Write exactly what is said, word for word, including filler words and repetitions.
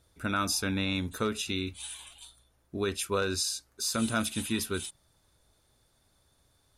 pronounced their name Kochi, which was sometimes confused with